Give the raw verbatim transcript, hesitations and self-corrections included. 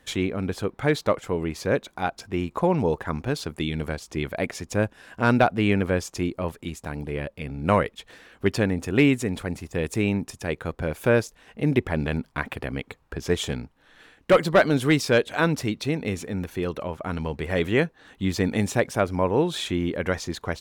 She undertook postdoctoral research at the Cornwall campus of the University of Exeter and at the University of East Anglia in Norwich, returning to Leeds in twenty thirteen to take up her first independent academic position. Doctor Bretman's research and teaching is in the field of animal behaviour. Using insects as models, she addresses questions